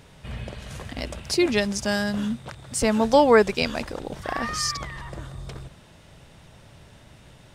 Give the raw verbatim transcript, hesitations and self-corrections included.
Alright, two gens done. See, I'm a little worried the game might go a little fast.